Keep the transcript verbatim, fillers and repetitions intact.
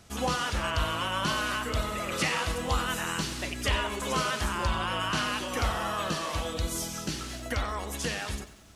Wanna, they just wanna, they just wanna. Girls, girls just